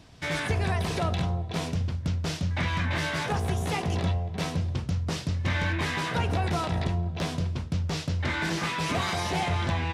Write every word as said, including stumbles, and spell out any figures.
Cigarette stop. Rusty shank. Vapor bomb. Got shit.